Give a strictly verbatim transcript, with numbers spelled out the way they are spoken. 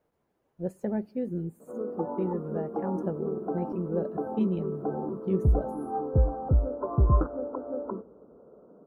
The Syracusans completed their counter-war, making the Athenian War useless.